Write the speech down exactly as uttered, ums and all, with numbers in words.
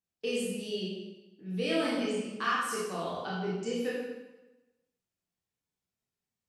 is the villain is the obstacle of the difficult